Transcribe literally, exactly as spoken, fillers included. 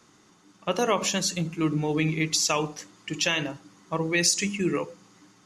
Other options include moving it south to China or west to Europe.